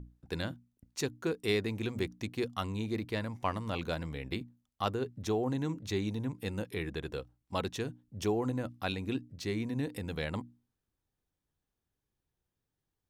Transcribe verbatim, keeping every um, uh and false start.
ത്തിന് ചെക്ക് ഏതെങ്കിലും വ്യക്തിക്ക് അംഗീകരിക്കാനും പണം നൽകാനും വേണ്ടി, അത് ജോണിനും ജെയിനിനും എന്ന് എഴുതരുത്, മറിച്ച് ജോണിന് അല്ലെങ്കിൽ ജെയിനിന് എന്ന് വേണം.